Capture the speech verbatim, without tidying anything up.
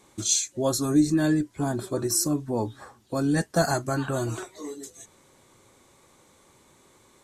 The bridge was originally planned for the suburb but later abandoned.